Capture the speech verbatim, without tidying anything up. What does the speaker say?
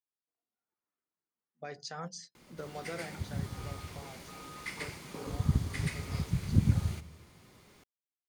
By chance, the mother and child walk past but do not recognize each other.